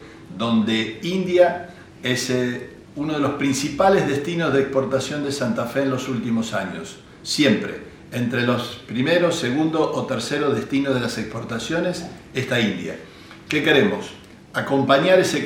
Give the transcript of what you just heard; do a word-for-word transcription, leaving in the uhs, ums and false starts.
donde India es eh, uno de los principales destinos de exportación de Santa Fe en los últimos años. Siempre, entre los primeros, segundo o tercero destinos de las exportaciones está India. ¿Qué queremos? Acompañar ese